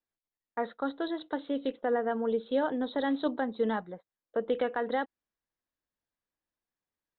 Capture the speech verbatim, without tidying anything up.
Els costos específics de la demolició no seran subvencionables, tot i que caldrà